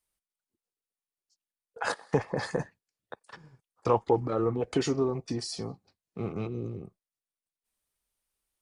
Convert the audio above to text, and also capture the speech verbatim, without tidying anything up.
Troppo bello, mi è piaciuto tantissimo. Mm, mm, mm.